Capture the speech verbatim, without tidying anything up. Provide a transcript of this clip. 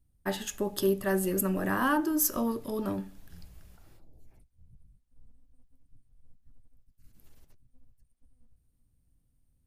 Acha, tipo, ok trazer os namorados ou, ou não?